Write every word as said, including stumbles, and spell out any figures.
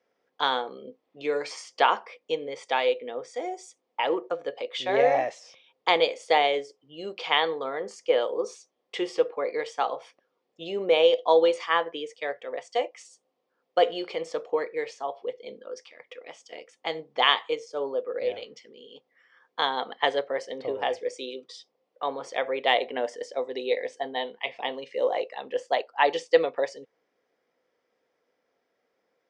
um, you're stuck in this diagnosis out of the picture. Yes. And it says you can learn skills to support yourself. You may always have these characteristics, but you can support yourself within those characteristics. And that is so liberating yeah. to me um, as a person totally. who has received almost every diagnosis over the years. And then I finally feel like I'm just like, I just am a person